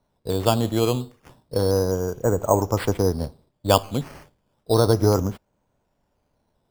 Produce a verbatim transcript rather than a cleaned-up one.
E, zannediyorum e, evet Avrupa seferini yapmış. Orada görmüş.